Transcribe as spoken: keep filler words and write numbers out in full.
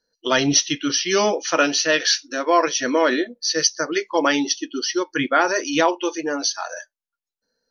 La Institució Francesc de Borja Moll s'establí com a institució privada i autofinançada.